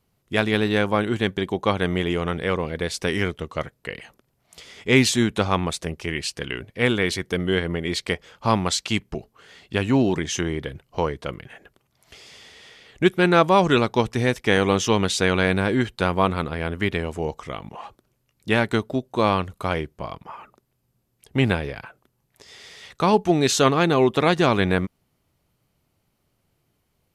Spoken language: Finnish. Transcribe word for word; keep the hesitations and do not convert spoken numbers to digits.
Jäljelle jäi vain yksi pilkku kaksi miljoonan euron edestä irtokarkkeja. Ei syytä hammasten kiristelyyn, ellei sitten myöhemmin iske hammaskipu ja juurisyiden hoitaminen. Nyt mennään vauhdilla kohti hetkeä, jolloin Suomessa ei ole enää yhtään vanhan ajan videovuokraamoa. Jääkö kukaan kaipaamaan? Minä jään. Kaupungissa on aina ollut rajallinen